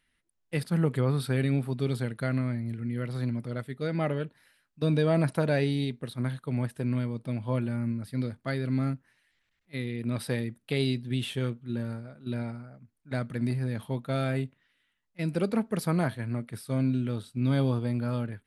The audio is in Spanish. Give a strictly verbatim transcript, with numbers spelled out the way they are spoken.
Esto es lo que va a suceder en un futuro cercano en el universo cinematográfico de Marvel, donde van a estar ahí personajes como este nuevo Tom Holland haciendo de Spider-Man, eh, no sé, Kate Bishop, la, la, la aprendiz de Hawkeye, entre otros personajes, ¿no? Que son los nuevos Vengadores.